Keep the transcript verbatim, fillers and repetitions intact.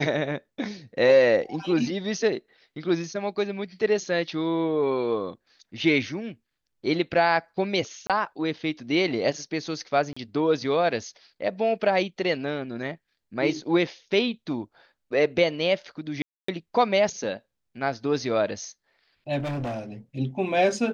É, inclusive isso, é- inclusive isso é uma coisa muito interessante. O jejum, ele para começar o efeito dele, essas pessoas que fazem de doze horas, é bom para ir treinando, né? Mas o efeito é, benéfico do jejum, ele começa nas doze horas. É verdade. Ele começa